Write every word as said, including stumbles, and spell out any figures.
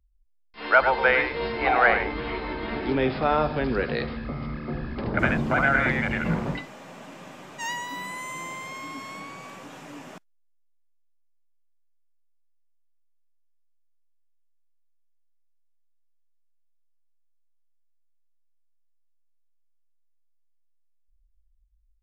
Rebel base in range. You may fire when ready. Commence primary ignition.